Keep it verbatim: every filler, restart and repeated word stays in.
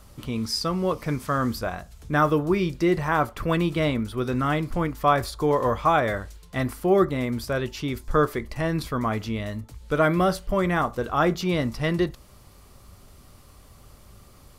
somewhat confirms that. Now the Wii did have twenty games with a nine point five score or higher, and four games that achieved perfect tens from I G N, but I must point out that I G N tended